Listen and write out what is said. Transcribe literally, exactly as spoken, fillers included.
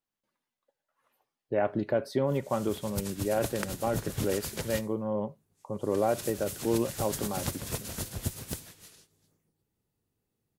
Le applicazioni, quando sono inviate nel marketplace, vengono controllate da tool automatici.